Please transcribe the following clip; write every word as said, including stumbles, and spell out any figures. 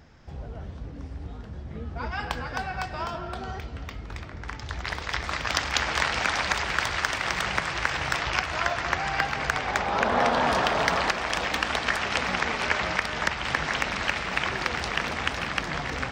나가 나가 나가 너.